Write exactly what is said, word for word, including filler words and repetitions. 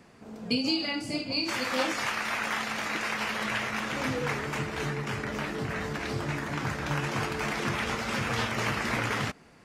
D G Lindsay, please request.